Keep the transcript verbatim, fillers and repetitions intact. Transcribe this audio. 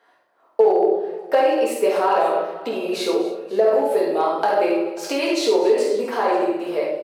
ਉਹ ਕਈ ਇਸ਼ਤਿਹਾਰਾਂ, ਟੀ ਵੀ ਸ਼ੋਅ, ਲਘੂ ਫਿਲਮਾਂ ਅਤੇ ਸਟੇਜ ਸ਼ੋਅ ਵਿੱਚ ਦਿਖਾਈ ਦਿੱਤੀ ਹੈ।